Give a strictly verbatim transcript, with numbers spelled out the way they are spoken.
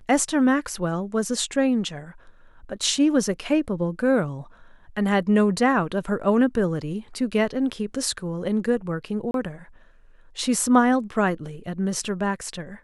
Esther Maxwell was a stranger, but she was a capable girl, and had no doubt of her own ability to get and keep the school in good working order. She smiled brightly at Mister Baxter.